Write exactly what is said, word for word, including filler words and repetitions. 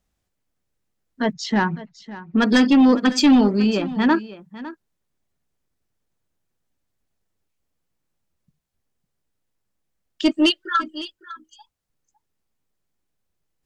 अच्छा। अच्छा। मतलब कि मू, मतलब अच्छी कि मूवी अच्छी है है ना? मूवी है है ना? कितनी पुरानी? कितनी पुरानी